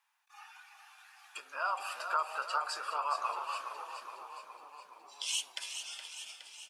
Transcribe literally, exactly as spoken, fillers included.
Genervt gab der Taxifahrer auf.